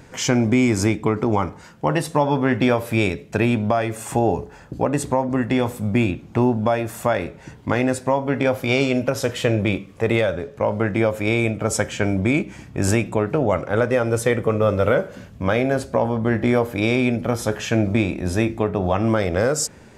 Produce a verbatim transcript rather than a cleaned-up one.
Fraction B is equal to one. What is probability of A? three by four. What is probability of B? two by five. Minus probability of A intersection B. Theriyadu. Probability of A intersection B is equal to one. Alladhi on the side kondu vandara. Minus probability of A intersection B is equal to one minus